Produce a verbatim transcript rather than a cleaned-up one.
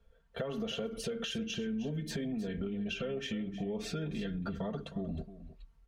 Każda szepce, krzyczy, mówi co innego i mieszają się ich głosy, jak gwar tłumu.